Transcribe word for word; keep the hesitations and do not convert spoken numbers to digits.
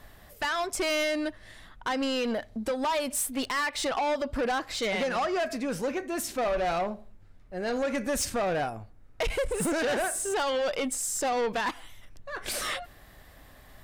fountain. I mean, the lights, the action, all the production. Again, all you have to do is look at this photo, and then look at this photo. It's just so, it's so bad.